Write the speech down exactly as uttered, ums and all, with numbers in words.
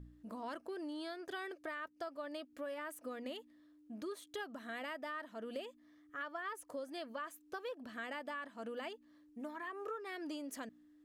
घरको नियन्त्रण प्राप्त गर्ने प्रयास गर्ने दुष्ट भाँडादारहरूले आवास खोज्ने वास्तविक भाँडादारहरूलाई नराम्रो नाम दिन्छन्।